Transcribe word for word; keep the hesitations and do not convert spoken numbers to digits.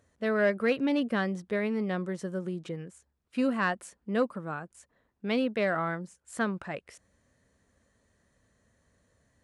There were a great many guns bearing the numbers of the legions, few hats, no cravats, many bare arms, some pikes.